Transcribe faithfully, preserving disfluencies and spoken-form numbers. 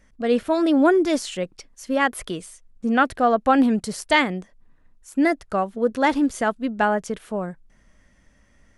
But if only one district, Sviatskis, did not call upon him to stand, Snetkov would let himself be balloted for.